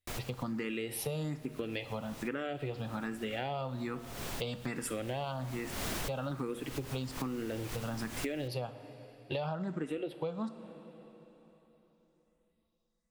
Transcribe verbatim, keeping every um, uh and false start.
es que con D L S Sense, con mejoras gráficas, mejoras de audio, eh, personajes, que ahora los juegos free to play con las microtransacciones, o sea, le bajaron el precio de los juegos